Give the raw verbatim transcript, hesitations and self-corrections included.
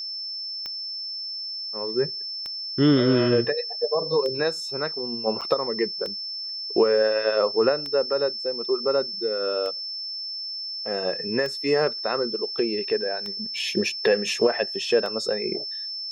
فاهم قصدي؟ آه، امم. تاني حاجة برضو الناس هناك م- محترمة جدا. وهولندا بلد زي ما تقول بلد، آه، الناس فيها بتتعامل برقي كده، يعني مش مش مش واحد في الشارع مثلا